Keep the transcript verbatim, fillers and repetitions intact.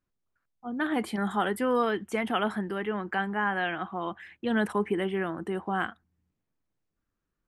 哦，那还挺好的，就减少了很多这种尴尬的，然后硬着头皮的这种对话。